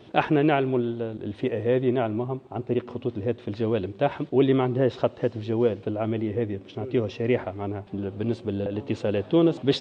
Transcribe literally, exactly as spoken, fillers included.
احنا نعلموا الفئه هذه نعلموهم عن طريق خطوط الهاتف الجوال نتاعهم، واللي ما عندهاش خط هاتف جوال في العمليه هذه باش نعطيوها شريحه معناها بالنسبه لاتصالات تونس باش